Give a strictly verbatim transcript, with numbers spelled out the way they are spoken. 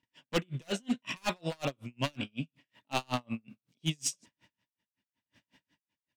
but he doesn't have a lot of money. Um, he's